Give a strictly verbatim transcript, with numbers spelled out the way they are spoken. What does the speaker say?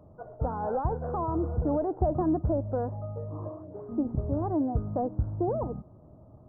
Starlight comes. See what it says on the paper. She said, and it says sit.